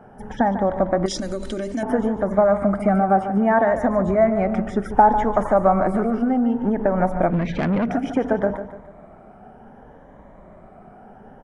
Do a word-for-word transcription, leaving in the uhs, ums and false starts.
sprzętu ortopedycznego, który na co dzień pozwala funkcjonować w miarę samodzielnie czy przy wsparciu osobom z różnymi niepełnosprawnościami. Oczywiście to dotyczy